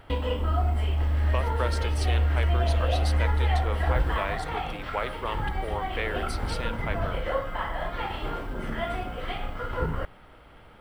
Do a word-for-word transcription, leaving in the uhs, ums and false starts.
Buff-breasted sandpipers are suspected to have hybridized with the white-rumped or Baird's sandpiper.